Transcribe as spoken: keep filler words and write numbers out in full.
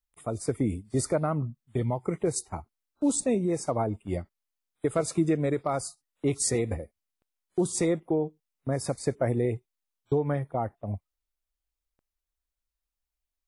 फलसफी जिसका नाम डेमोक्रिटस था, उसने ये सवाल किया कि फर्ज कीजिए मेरे पास एक सेब है, उस सेब को मैं सबसे पहले दो में काटता हूं,